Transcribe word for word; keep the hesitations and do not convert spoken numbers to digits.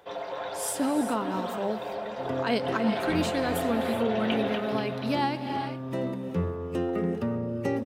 So god-awful. I, I'm pretty sure that's the one people warned me. They were like, yeah,